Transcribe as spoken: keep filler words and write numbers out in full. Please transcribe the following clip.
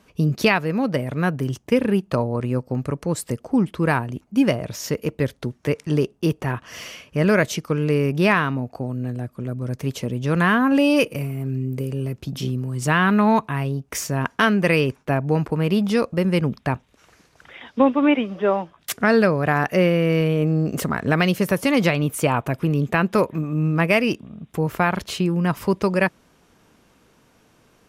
in chiave moderna del territorio, con proposte culturali diverse e per tutte le età. E allora ci colleghiamo con la collaboratrice regionale ehm, del P G Moesano, Aixa Andreetta. Buon pomeriggio, benvenuta. Buon pomeriggio. Allora, eh, insomma, la manifestazione è già iniziata, quindi intanto magari può farci una fotografia